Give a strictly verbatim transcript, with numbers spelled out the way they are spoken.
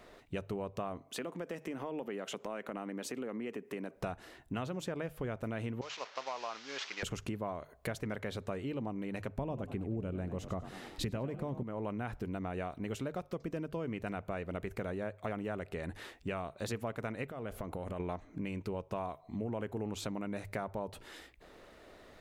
Ja tuota, silloin kun me tehtiin Halloween-jaksot aikana, niin me silloin jo mietittiin, että nämä on semmoisia leffoja, että näihin voisi olla tavallaan myöskin joskus kiva kästimerkeissä tai ilman, niin ehkä palatakin uudelleen, koska sitä oli kauan, kun me ollaan nähty nämä, ja niin silleen katsoa, miten ne toimii tänä päivänä pitkän ajan jälkeen. Ja esim. Vaikka tämän ekan leffan kohdalla, niin tuota, mulla oli kulunut semmoinen ehkä about